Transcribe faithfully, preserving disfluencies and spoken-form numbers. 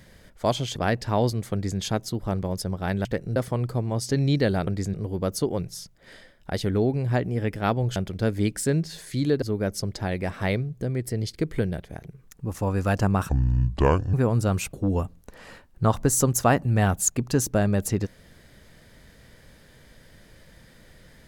Forscher zweitausend von diesen Schatzsuchern bei uns im Rheinland, davon kommen aus den Niederlanden und die sind rüber zu uns. Archäologen halten ihre Grabungsstand unterwegs sind, viele sogar zum Teil geheim, damit sie nicht geplündert werden. Bevor wir weitermachen, danken wir unserem Spruch. Noch bis zum zweiten März gibt es bei Mercedes